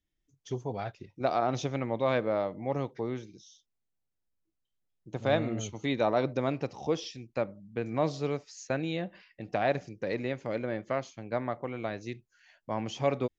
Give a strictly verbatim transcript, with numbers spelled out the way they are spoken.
شوفه وابعت لي. لا انا شايف ان الموضوع هيبقى مرهق ويوزلس. انت فاهم؟ مش مفيد على قد ما انت تخش انت بالنظره في الثانيه، انت عارف انت ايه اللي ينفع وايه اللي ما ينفعش، فنجمع كل اللي عايزينه. ما هو مش هارد